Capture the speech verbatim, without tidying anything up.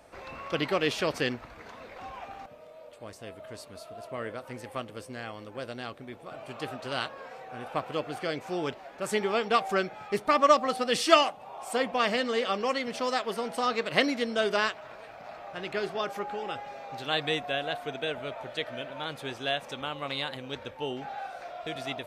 But he got his shot in twice over Christmas. But let's worry about things in front of us now, and the weather now can be different to that. And if Papadopoulos going forward, does seem to have opened up for him. It's Papadopoulos for the shot, saved by Henley. I'm not even sure that was on target, but Henley didn't know that, and it goes wide for a corner. Junaid Mead there, left with a bit of a predicament. A man to his left, a man running at him with the ball. Who does he defend?